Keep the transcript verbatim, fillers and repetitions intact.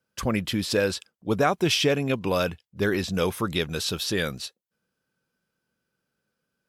twenty-two says, "Without the shedding of blood, there is no forgiveness of sins."